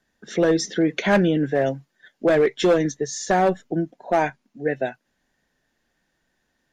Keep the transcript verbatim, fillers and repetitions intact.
flows through Canyonville, where it joins the South Umpqua River.